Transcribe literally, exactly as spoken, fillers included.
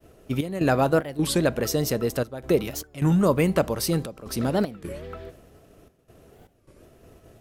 Si bien el lavado reduce la presencia de estas bacterias en un noventa por ciento aproximadamente,